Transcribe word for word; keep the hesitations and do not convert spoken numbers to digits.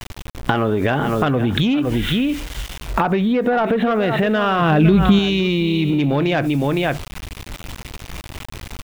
Ανωδικά, ανωδικά, ανωδική, ανωδική. Από εκεί και πέρα πέσαμε σε ένα λούκι μνημόνια, μνημόνια.